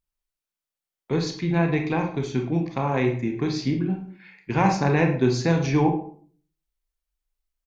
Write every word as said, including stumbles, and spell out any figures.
Ospina déclare que ce contrat a été possible grâce à l'aide de Sergio